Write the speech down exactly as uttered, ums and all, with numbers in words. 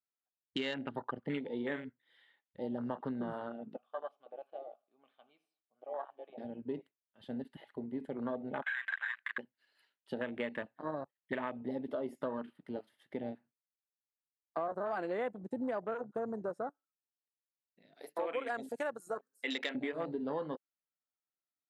يا انت فكرتني بايام آه، لما كنا بنخلص مدرسة يوم الخميس ونروح جري على البيت عشان نفتح الكمبيوتر ونقعد نلعب كده، تشغل جاتا، اه تلعب لعبة ايس تاور، فاكر لو تفتكرها؟ اه طبعا اللي هي بتبني ابراج كده من ده صح؟ ايس هو تاور برج اللي انا مش كان فاكرها بالظبط. اللي كان بيقعد اللي هو